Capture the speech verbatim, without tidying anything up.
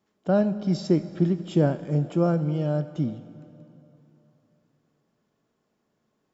Tan kisik Philip Chia enjoy Mia T.